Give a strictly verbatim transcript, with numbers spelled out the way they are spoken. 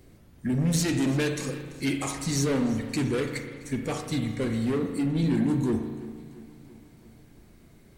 Le Musée des maîtres et artisans du Québec fait partie du pavillon Émile Legault.